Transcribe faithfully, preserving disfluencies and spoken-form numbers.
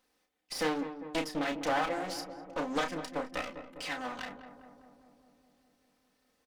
So it's my daughter's eleventh birthday, Caroline.